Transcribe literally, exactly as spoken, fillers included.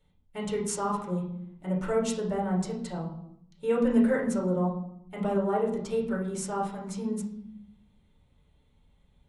entered softly, and approached the bed on tiptoe. He opened the curtains a little, and by the light of the taper he saw Fantine's